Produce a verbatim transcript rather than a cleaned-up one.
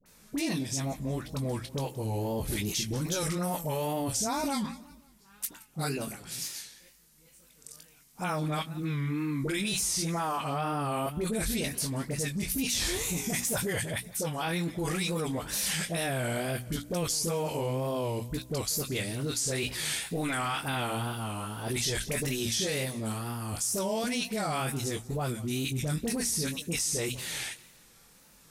Bene, ne siamo molto molto oh, felici. Buongiorno oh, Sara. Allora, ha una mm, brevissima uh, biografia, insomma, anche se è difficile, insomma, hai un curriculum eh, piuttosto, oh, piuttosto pieno. Tu sei una uh, ricercatrice, una storica, ti sei occupata di, di tante questioni e sei